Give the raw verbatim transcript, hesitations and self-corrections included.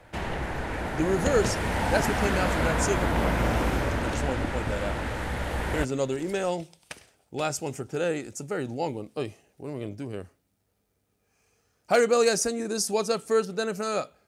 The reverse, that's what came out from that signal. I just wanted to point that out. Here's another email. Last one for today. It's a very long one. Oy, what am I going to do here? Hi, Rebelli. I sent you this WhatsApp first, but then if uh,